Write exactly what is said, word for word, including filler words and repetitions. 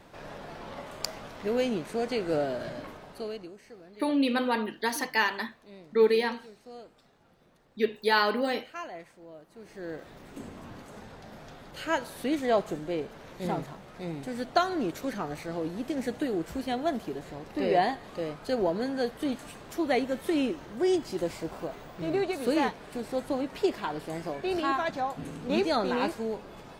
刘伟，你说这个作为刘世文 พรุ่งนี้มันวันหยุดราชการนะรู้หรือยังหยุดยาวด้วย他来说就是他随时要准备上场就是当你出场的时候一定是队伍出现问题的时候队员对这我们的最处在一个最危急的时刻所以就是说作为 P 卡的选手他一定要拿出